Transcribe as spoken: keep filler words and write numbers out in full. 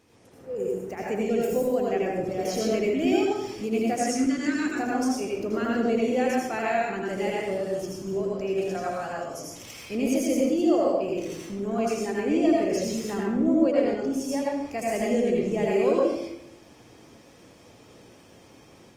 eh, ha tenido el foco en la recuperación del empleo, y en esta segunda etapa estamos eh, tomando medidas para mantener el poder adquisitivo de los trabajadores. En ese sentido, eh, no es una medida, pero sí una muy buena noticia que ha salido en el día de hoy,